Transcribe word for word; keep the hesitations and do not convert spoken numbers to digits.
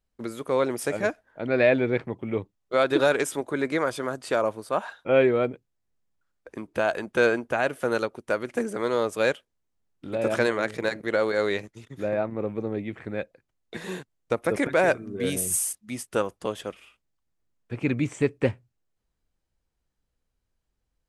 بازوكا هو اللي انا مسكها. انا العيال الرخمه كلهم. ويقعد يغير اسمه كل جيم عشان ما حدش يعرفه، صح؟ ايوه انا. انت انت انت عارف انا لو كنت قابلتك زمان وانا صغير كنت لا يا عم. اتخانق معاك خناقه كبيره قوي قوي يعني. لا يا عم، ربنا ما يجيب خناق. طب طب فاكر فاكر. بقى بيس بيس تلتاشر؟ فاكر بيس ستة.